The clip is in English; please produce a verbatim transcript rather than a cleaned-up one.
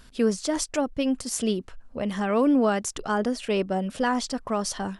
He was just dropping to sleep when her own words to Aldous Raeburn flashed across her.